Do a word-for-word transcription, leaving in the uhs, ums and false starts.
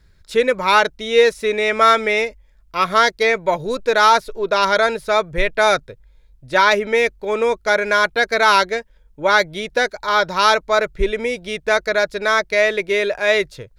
दक्षिण भारतीय सिनेमामे अहाँकेँ बहुत रास उदाहरणसब भेटत जाहिमे कोनो कर्नाटक राग वा गीतक आधारपर फिल्मी गीतक रचना कयल गेल अछि।